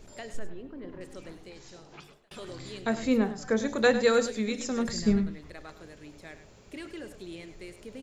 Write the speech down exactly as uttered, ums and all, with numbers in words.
Афина, скажи, куда делась певица Максим?